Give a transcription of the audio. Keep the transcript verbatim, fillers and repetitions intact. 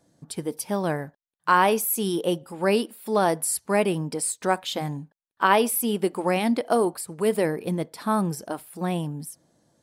to the tiller. I see a great flood spreading destruction. I see the grand oaks wither in the tongues of flames.